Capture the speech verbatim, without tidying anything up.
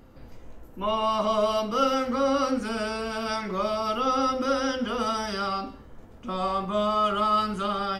마음은 건생 걸음은 저야 자바란 사